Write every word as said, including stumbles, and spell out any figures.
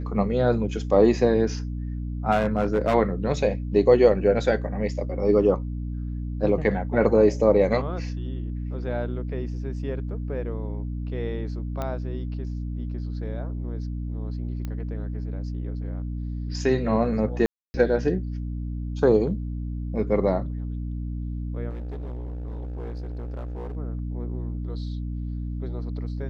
economías, muchos países, además de, ah bueno, no sé, digo yo, yo no soy economista, pero digo yo, de lo que me acuerdo de historia, ¿no? No, sí, o sea, lo que dices es cierto, pero que eso pase y que, y que suceda no es, no significa que tenga que ser así, o sea, Sí, no, no tiene que ser así. Sí, es verdad. obviamente, obviamente no, no puede ser de otra forma. O- o los, pues nosotros te-